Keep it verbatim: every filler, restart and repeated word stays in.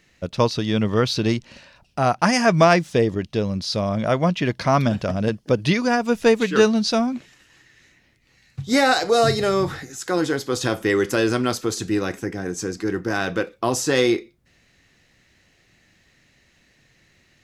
at Tulsa University. Uh, I have my favorite Dylan song. I want you to comment on it, but do you have a favorite sure. Dylan song? Yeah, well, you know, scholars aren't supposed to have favorites. I'm not supposed to be like the guy that says good or bad, but I'll say